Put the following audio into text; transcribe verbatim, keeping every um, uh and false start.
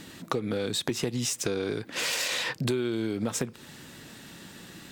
comme spécialiste de Marcel